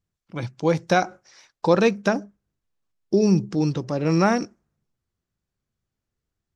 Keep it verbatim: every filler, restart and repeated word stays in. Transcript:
Respuesta correcta. Un punto para Hernán